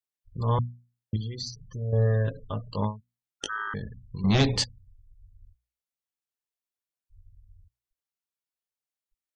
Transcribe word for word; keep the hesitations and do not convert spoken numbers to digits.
Non, juste euh, attends une minute.